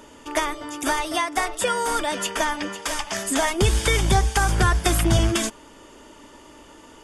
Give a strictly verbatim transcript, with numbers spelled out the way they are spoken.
Твоя дочурочка звонит и ждет, пока ты снимешь.